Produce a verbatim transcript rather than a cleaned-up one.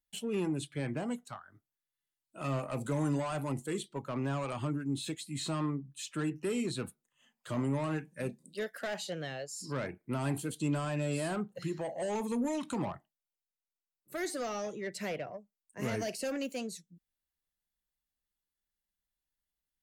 especially in this pandemic time uh, of going live on Facebook. I'm now at one hundred sixty some straight days of coming on it at... You're crushing those. Right. nine fifty-nine a.m. People all over the world come on. First of all, your title. I right. had like so many things...